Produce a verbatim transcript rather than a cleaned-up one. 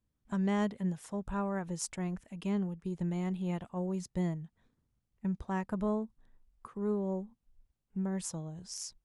Ahmed, in the full power of his strength, again would be the man he had always been, implacable, cruel, merciless.